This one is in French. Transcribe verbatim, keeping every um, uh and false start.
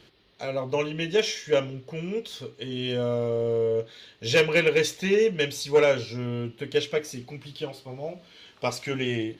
Alors, dans l'immédiat, je suis à mon compte et euh, j'aimerais le rester, même si voilà, je te cache pas que c'est compliqué en ce moment parce que les,